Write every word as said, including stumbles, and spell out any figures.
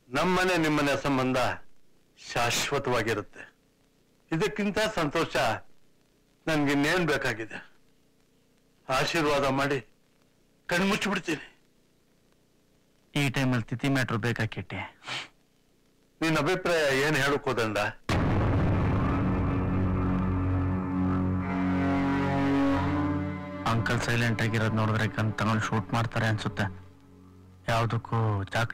ನಮ್ಮನೆ ನಿಮ್ಮನೆ ಸಂಬಂಧ ಶಾಶ್ವತವಾಗಿರುತ್ತೆ. ಇದಕ್ಕಿಂತ ಸಂತೋಷ ನನ್ಗಿನ್ನೇನ್ ಬೇಕಾಗಿದೆ? ಆಶೀರ್ವಾದ ಮಾಡಿ ಕಣ್ಮುಚ್ಚಿಬಿಡ್ತೀನಿ. ಈ ಟೈಮಲ್ಲಿ ತಿಥಿ ಮ್ಯಾಟ್ರು ಬೇಕಾಕಿಟ್ಟೆ. ನಿನ್ನ ಅಭಿಪ್ರಾಯ ಏನ್ ಹೇಳಕೋದಂಡ? ಅಂಕಲ್ ಸೈಲೆಂಟ್ ಆಗಿರೋದು ನೋಡಿದ್ರೆ ಕಣ್ ತಗೊಂಡು ಶೂಟ್ ಮಾಡ್ತಾರೆ ಅನ್ಸುತ್ತೆ. ಯಾವುದಕ್ಕೂ ಜಾಗ